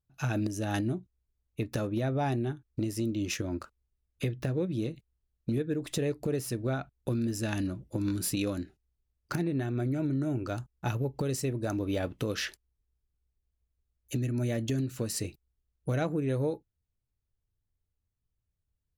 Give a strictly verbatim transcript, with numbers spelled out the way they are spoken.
aha mizaano, ebitabo by'abaana n'ezindi nshonga. Ebitabo bye nibyo birikukira kukoresibwa omu mizaano omu nsi yoona, kandi naamanywa munonga ahabw'okukoresa ebigambo bya butosha. Emirimo ya John Fosse. Orahurireho